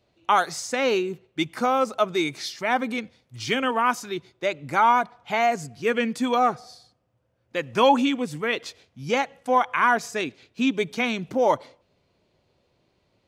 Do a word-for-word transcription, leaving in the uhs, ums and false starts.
are saved because of the extravagant generosity that God has given to us. That though he was rich, yet for our sake, he became poor.